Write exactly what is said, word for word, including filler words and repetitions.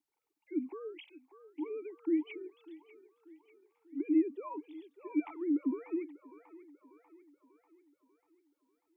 conversed with other creatures. Many adults cannot remember anything.